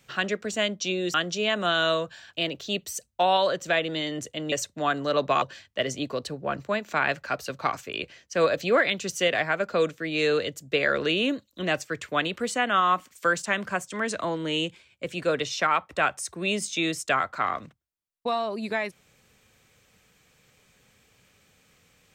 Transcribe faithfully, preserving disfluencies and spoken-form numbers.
one hundred percent juice, non G M O, and it keeps all its vitamins in just one little bottle that is equal to one point five cups of coffee. So if you are interested, I have a code for you. It's Barely, and that's for twenty percent off, first-time customers only, if you go to shop dot squeeze juice dot com. Well, you guys...